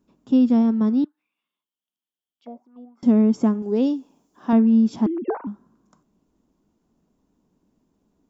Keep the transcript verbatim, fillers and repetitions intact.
K. Jayamani, Jasmine Ser Xiang Wei, Hari Chandra.